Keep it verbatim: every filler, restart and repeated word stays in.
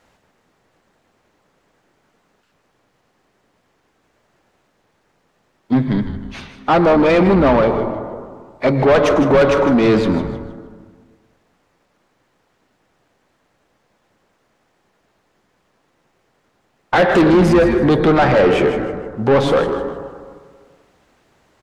Uhum. Ah, não, não é emo não, é, é gótico, gótico mesmo. Artemisia Noturna Regia. Boa sorte.